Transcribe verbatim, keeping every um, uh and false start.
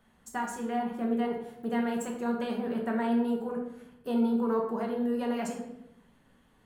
sitä silleen, ja miten, mitä mä itsekin olen tehnyt, että mä en, niin kuin, en niin kuin ole puhelinmyyjänä ja sit